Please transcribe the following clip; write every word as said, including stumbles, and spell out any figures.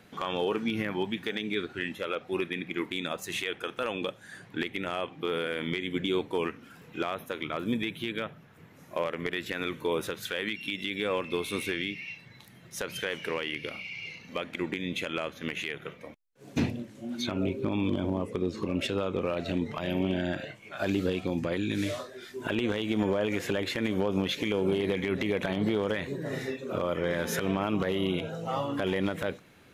काम और भी हैं वो भी करेंगे, तो फिर इंशाल्लाह पूरे दिन की रूटीन आपसे शेयर करता रहूँगा। लेकिन आप मेरी वीडियो को लास्ट तक लाजमी देखिएगा और मेरे चैनल को सब्सक्राइब भी कीजिएगा और दोस्तों से भी सब्सक्राइब करवाइएगा। बाकी रूटीन इंशाल्लाह आपसे मैं शेयर करता हूँ। अस्सलाम वालेकुम, मैं हूँ आपका दोस्त खुर्रम शहजाद और आज हम आए हुए हैं अली भाई का मोबाइल लेने। अली भाई के मोबाइल की सिलेक्शन ही बहुत मुश्किल हो गई है, ड्यूटी का टाइम भी हो रहा है और सलमान भाई का लेना था